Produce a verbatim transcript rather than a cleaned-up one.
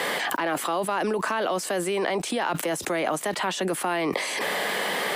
Einer Frau war im Lokal aus Versehen ein Tierabwehrspray aus der Tasche gefallen.